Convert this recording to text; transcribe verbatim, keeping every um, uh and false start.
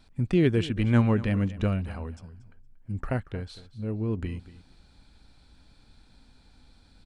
In theory, there should be no more damage done in Howard's End. In practice, there will be.